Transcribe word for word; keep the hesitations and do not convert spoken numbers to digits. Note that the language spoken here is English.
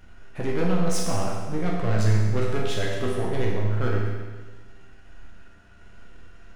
Had he been on the spot, the uprising would have been checked before anyone heard of it.